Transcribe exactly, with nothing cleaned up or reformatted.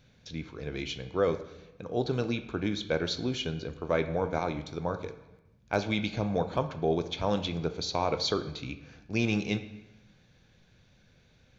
for innovation and growth, and ultimately produce better solutions and provide more value to the market. As we become more comfortable with challenging the facade of certainty, leaning in